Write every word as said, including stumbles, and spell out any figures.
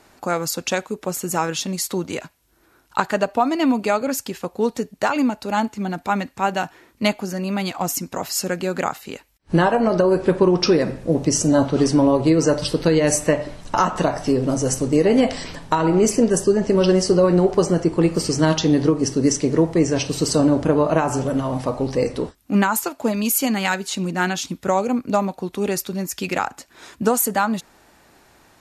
koja vas očekuju posle završenih studija. A kada pomenemo Geografski fakultet, da li maturantima na pamet pada neko zanimanje osim profesora geografije? Naravno da uvek preporučujem upis na turizmologiju zato što to jeste atraktivno za studiranje, ali mislim da studenti možda nisu dovoljno upoznati koliko su značajne druge studijske grupe i zašto su se one upravo razvile na ovom fakultetu. U nastavku emisije najavit ćemo i današnji program Doma kulture Studentski grad. Do sedamnaeste